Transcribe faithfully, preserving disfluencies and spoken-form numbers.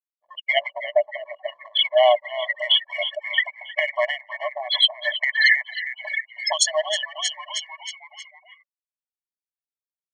José Manuel.